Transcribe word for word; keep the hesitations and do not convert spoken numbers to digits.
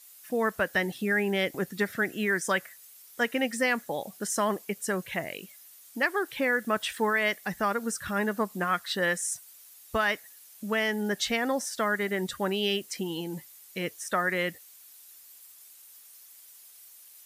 for, but then hearing it with different ears, like like an example, the song It's Okay. Never cared much for it. I thought it was kind of obnoxious, but when the channel started in twenty eighteen, it started